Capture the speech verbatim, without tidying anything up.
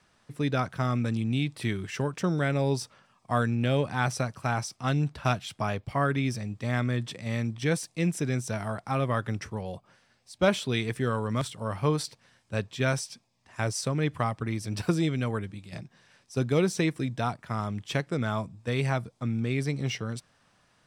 dot com than you need to. Short-term rentals are no asset class untouched by parties and damage and just incidents that are out of our control, especially if you're a remote or a host that just has so many properties and doesn't even know where to begin. So go to safely dot com, check them out. They have amazing insurance.